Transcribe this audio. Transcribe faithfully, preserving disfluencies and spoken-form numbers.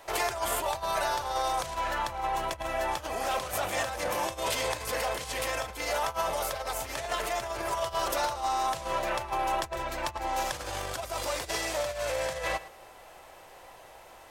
che non suona, una borsa piena di buchi, se capisci che non ti amo, sei una sirena che non nuota. Cosa puoi dire?